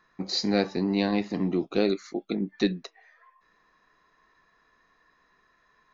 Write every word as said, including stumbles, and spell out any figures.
Snat-nni n temdukal fukkent-d.